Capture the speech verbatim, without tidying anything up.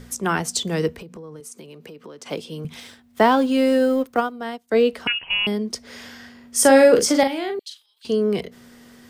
It's nice to know that people are listening and people are taking value from my free content. So today I'm talking